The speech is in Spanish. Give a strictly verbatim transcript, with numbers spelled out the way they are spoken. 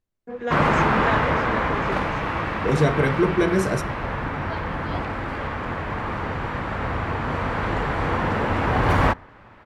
Planes similares, una cuestión así. O sea, por ejemplo, planes así.